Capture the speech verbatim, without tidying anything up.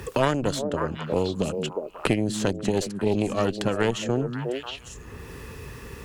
Understand all that. Can you suggest any alteration?